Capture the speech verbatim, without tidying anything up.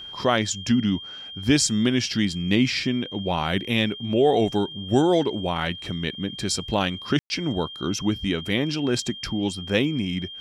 Christ due to this ministry's nationwide and, moreover, worldwide commitment to supplying Christian workers with the evangelistic tools they need